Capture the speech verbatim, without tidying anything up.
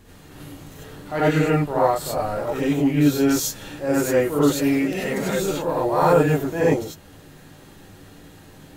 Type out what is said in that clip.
Hydrogen peroxide. Okay, you can use this as a first aid. You can use this for a lot of different things.